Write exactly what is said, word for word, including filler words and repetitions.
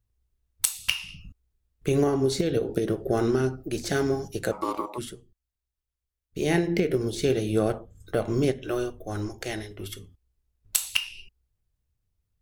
Ping'o mchele obedo kwan ma gichamo I kabedo duto. Pien tedo mchele yot dok mit loyo kwan mokene duto.